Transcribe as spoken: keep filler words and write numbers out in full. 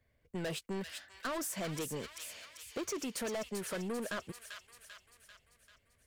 möchten, aushändigen. Bitte die Toiletten von nun ab